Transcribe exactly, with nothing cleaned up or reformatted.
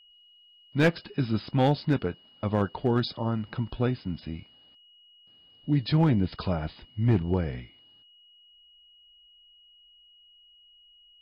Next is a small snippet of our course on complacency. We join this class midway.